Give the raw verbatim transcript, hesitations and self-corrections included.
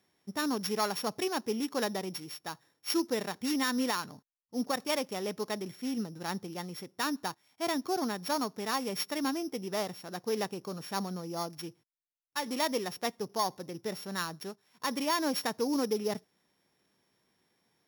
Lontano girò la sua prima pellicola da regista, Super Rapina a Milano, un quartiere che all'epoca del film, durante gli anni settanta, era ancora una zona operaia estremamente diversa da quella che conosciamo noi oggi. Al di là dell'aspetto pop del personaggio, Adriano è stato uno degli artisti